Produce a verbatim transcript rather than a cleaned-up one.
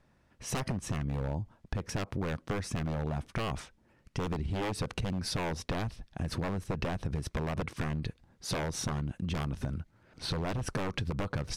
Second Samuel picks up where First Samuel left off. David hears of King Saul's death, as well as the death of his beloved friend, Saul's son, Jonathan. So let us go to the book of